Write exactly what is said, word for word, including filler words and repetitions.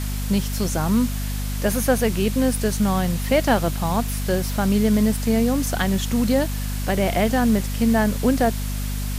nicht zusammen. Das ist das Ergebnis des neuen Väterreports des Familienministeriums, eine Studie, bei der Eltern mit Kindern unter